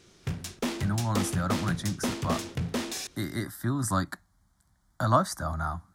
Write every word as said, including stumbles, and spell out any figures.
In all honesty, I don't want to jinx it, but it, it feels like a lifestyle now.